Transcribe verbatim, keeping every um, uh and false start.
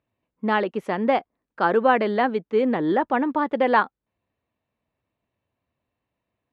நாளைக்கு சந்தை, கருவாடெல்லாம் வித்து நல்லா பணம் பாத்துடலாம்.